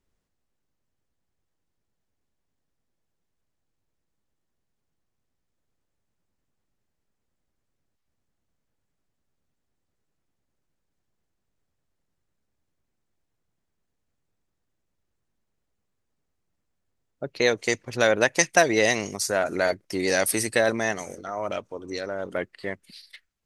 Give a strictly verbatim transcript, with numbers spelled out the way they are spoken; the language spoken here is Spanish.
Ok, ok, pues la verdad que está bien, o sea, la actividad física de al menos una hora por día, la verdad que